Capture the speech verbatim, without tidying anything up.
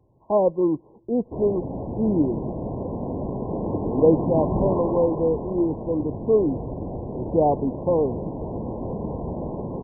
having itching ears. And they shall turn away their ears from the truth and shall be turned